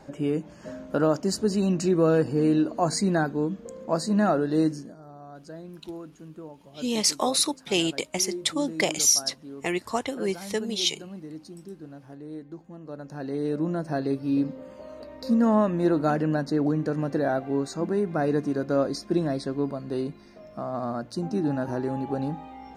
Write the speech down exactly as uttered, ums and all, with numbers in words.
थिए र त्यसपछि इन्ट्री भयो hello असिनाको असिनाहरूले He has also played as a tour guest and recorded with the mission. किन मेरो गार्डनमा चाहिँ विन्टर मात्रै आएको सबै बाहिरतिर त स्प्रिङ आइसक्यो भन्दै चिन्तित हुन थाले उनी पनि